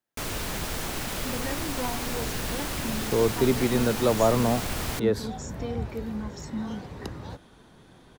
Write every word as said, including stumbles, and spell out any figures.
So திருப்பி இந்த இடத்துல வரணும். எஸ்